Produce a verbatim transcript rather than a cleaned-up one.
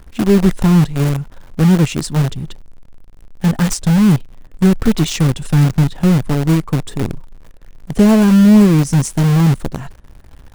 She will be found here whenever she's wanted. And as to me, you're pretty sure to find me at home for a week or two. There are more reasons than one for that.